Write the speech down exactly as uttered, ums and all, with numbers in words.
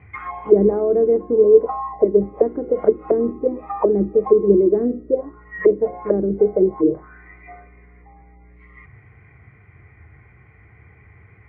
y a la hora de asumir se destaca tu prestancia con actitud y elegancia, dejas claro tu sentido.